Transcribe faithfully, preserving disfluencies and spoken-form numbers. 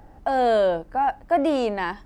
เออก็ก็ดีนะ